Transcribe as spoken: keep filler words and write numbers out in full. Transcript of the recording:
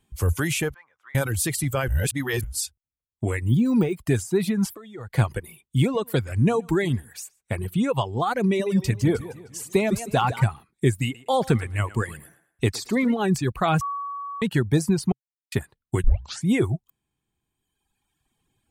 For free shipping and three sixty-five S B ratings. When you make decisions for your company, you look for the no-brainers. And if you have a lot of mailing to do, Stamps dot com is the ultimate no-brainer. It streamlines your process, make your business more efficient, which you